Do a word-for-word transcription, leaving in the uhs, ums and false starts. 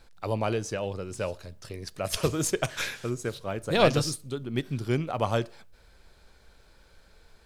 Aber Malle ist ja auch, das ist ja auch kein Trainingsplatz, das ist ja, das ist ja Freizeit. Ja, Nein, das, das ist mittendrin, aber halt